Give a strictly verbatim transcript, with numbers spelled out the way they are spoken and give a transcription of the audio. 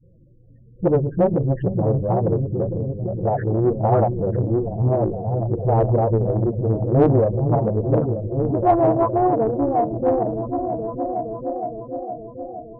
There's a kind of mission by gravity that we are up there, we are besides gravity, and we can maybe at the time of the